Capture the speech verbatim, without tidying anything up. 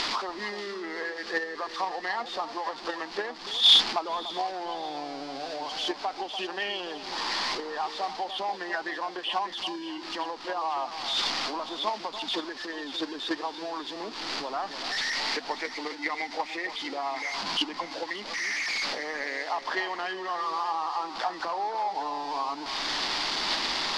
prévu et, et va être en Roméen, c'est encore expérimenté. Malheureusement, ce n'est pas confirmé à cent pour cent, mais il y a des grandes chances qui, qui ont le faire pour la saison parce qu'il s'est blessé, s'est blessé gravement le genou. Voilà. C'est peut-être le ligament croisé qui est compromis. Et après, on a eu un, un, un K O. Un,